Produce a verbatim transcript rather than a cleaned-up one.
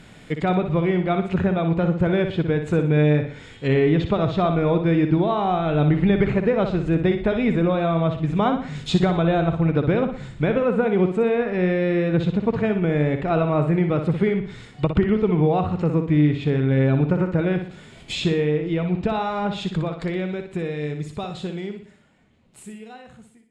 כמה דברים גם אצלכם בעמותת הצלף, שבעצם אה, אה, יש פרשה מאוד אה, ידועה על המבנה בחדרה, שזה די טרי, זה לא היה ממש מזמן, שגם עליה אנחנו נדבר. מעבר לזה אני רוצה אה, לשתף אתכם, אה, קהל המאזינים והצופים, בפעילות המבורכת הזאת של אה, עמותת הצלף, שהיא עמותה שכבר קיימת אה, מספר שנים, צעירה יחסית.